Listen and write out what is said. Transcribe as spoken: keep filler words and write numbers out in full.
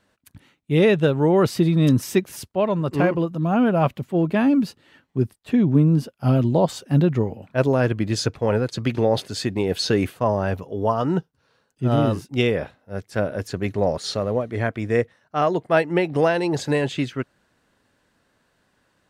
Yeah, the Roar are sitting in sixth spot on the table mm. at the moment after four games with two wins, a loss and a draw. Adelaide will be disappointed. That's a big loss to Sydney F C, five one. It um, is. Yeah, it's a, it's a big loss, so they won't be happy there. Uh, look, mate, Meg Lanning has announced she's... Re-